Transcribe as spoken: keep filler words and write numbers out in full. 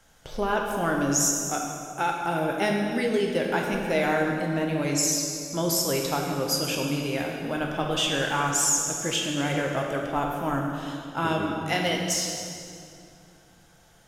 Platform is, uh, uh, uh, and really, I think they are in many ways mostly talking about social media. When a publisher asks a Christian writer about their platform, um, and it,